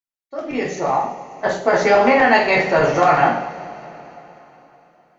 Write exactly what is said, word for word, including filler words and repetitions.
Tot i això, especialment en aquesta zona.